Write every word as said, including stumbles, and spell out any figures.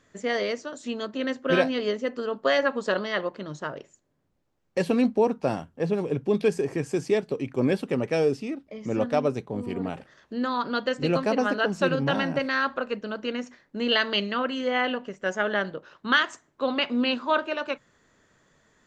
de eso, si no tienes pruebas Mira, ni evidencia, tú no puedes acusarme de algo que no sabes. eso no importa. Eso, no- el punto es que es cierto. Y con eso que me acabas de decir, me lo Eso no acabas de importa. confirmar. No, no te Me estoy lo acabas de confirmando absolutamente confirmar. nada porque tú no tienes ni la menor idea de lo que estás hablando. Más, come mejor que lo que